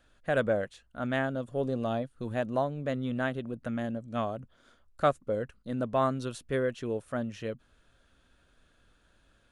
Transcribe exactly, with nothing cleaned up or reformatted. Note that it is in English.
Herebert, a man of holy life who had long been united with the man of God, Cuthbert, in the bonds of spiritual friendship,